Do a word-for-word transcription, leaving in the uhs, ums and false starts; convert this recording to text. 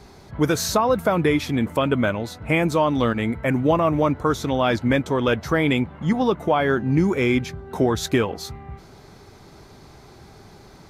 With a solid foundation in fundamentals, hands-on learning, and one-on-one personalized mentor-led training, you will acquire new-age core skills.